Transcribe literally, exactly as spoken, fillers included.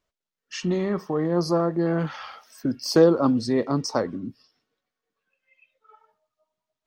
Schneevorhersage für Zell am See anzeigen.